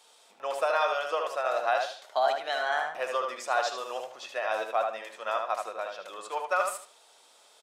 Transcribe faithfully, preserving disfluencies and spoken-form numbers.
نهصد و نود و نه هزار و نهصد و نود و هشت پاک به من. هزار و دویست و هشتاد و نه کوچکترین عدد فقط نمیتونم. هفتصد و پنج درست گفتم.